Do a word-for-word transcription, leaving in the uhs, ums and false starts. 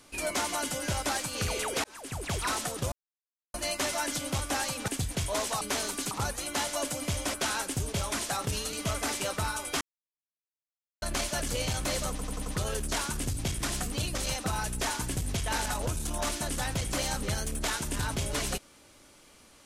그만만 둘러봐니 아무도 내게 관심 없다 이만 법 없는 짓 하지 말고 분노다 두려움 따위로 삼켜봐 내가 체험해본 걸자 닝해봤자 따라올 수 없는 삶의 체험 현장 아무에게